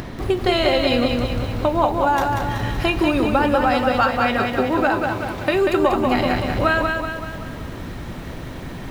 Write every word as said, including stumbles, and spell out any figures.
พี่เต้ดิเขาบอกว่าให้กูอยู่บ้านสบายสบายไปแต่กูก็แบบเฮ้ยกูจะบอกไงว่า